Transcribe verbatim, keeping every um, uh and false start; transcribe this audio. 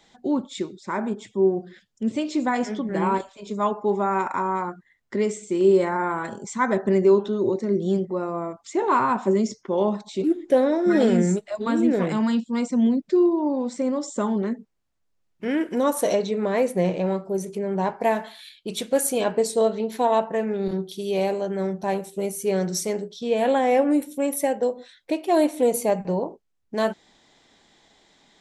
útil, sabe? Tipo, incentivar a estudar, Uhum. incentivar o povo a, a crescer, a, sabe, aprender outro, outra língua, sei lá, fazer um esporte. Então, Mas é, umas influ- é menino. uma influência muito sem noção, né? Hum, nossa, é demais, né? É uma coisa que não dá pra. E tipo assim, a pessoa vir falar pra mim que ela não tá influenciando, sendo que ela é um influenciador. O que que é um influenciador? Nada